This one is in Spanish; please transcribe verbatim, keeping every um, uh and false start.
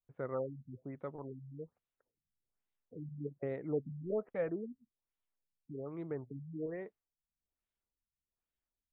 cerrado la pizza por lo menos. Eh, lo primero que haría sería un inventario de